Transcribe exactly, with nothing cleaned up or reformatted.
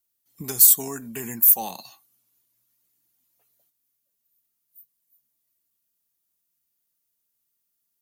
The sword didn't fall.